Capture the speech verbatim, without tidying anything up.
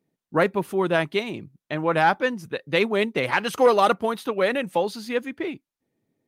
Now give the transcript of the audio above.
right before that game. And what happens? They win. They had to score a lot of points to win, and Foles is the M V P.